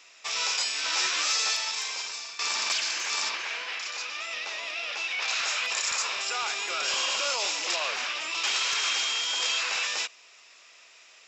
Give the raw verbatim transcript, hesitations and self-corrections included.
Shotgun, middle slug.